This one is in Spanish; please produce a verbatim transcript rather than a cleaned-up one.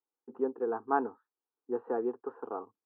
metido entre las manos, ya sea abierto o cerrado.